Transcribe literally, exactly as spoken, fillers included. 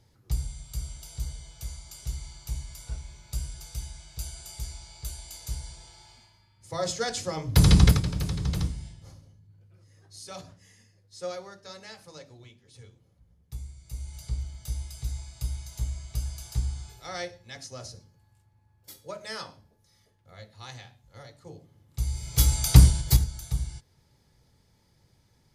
Far stretch from. So, so I worked on that for like a week or two. All right, next lesson. What now? All right, hi-hat. All right, cool.